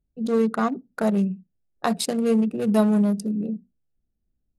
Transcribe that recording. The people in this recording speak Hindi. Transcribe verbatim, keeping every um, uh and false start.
जो ये काम करे। एक्शन लेने के लिए दम होना चाहिए।